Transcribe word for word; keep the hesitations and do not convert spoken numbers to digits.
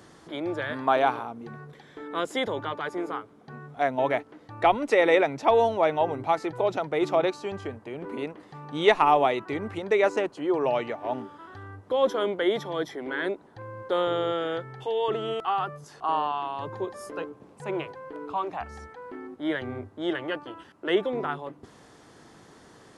演者？唔係啊，下面。啊，司徒夾帶先生。誒，我嘅。感謝李能抽空為我們拍攝歌唱比賽的宣傳短片，以下為短片的一些主要內容。歌唱比賽全名 The Poly Art Acoustic Singing Contest 二零二零一二，理工大學。